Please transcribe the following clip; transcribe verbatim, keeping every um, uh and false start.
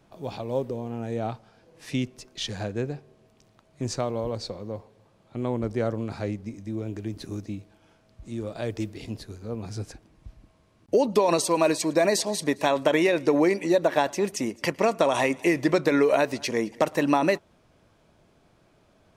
waxaa loo doonanayaa fiit shahaadada in saa loola socdo annaguna diyaar u nahay diiwaangelintoodii iyo I D bixintooda mahadsantahay u doona Somali Sudanese Hospital daryeel daweyn iyo dhaqaatiirtii khibradda lahayd ee dibadda loo aadi jiray bartilmaameed